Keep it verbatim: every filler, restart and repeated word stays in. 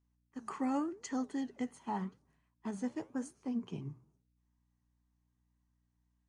The crow tilted its head as if it was thinking.